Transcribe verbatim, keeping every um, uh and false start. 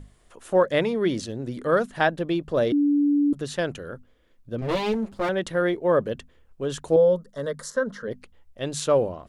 for any reason, the Earth had to be placed in the center, the main planetary orbit was called an eccentric, and so on.